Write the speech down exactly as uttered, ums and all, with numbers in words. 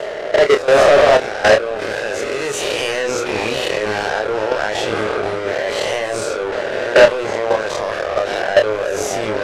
I don't his hands weak and I don't actually know hands, so definitely if you want to talk about that, I don't see